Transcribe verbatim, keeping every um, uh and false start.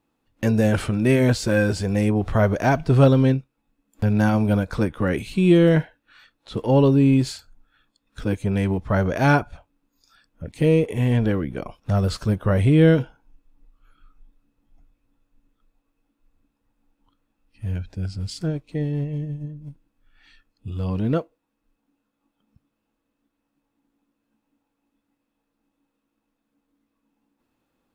And then from there it says enable private app development. And now I'm going to click right here to all of these, click enable private app. Okay, and there we go. Now let's click right here. Give this a second. Loading up.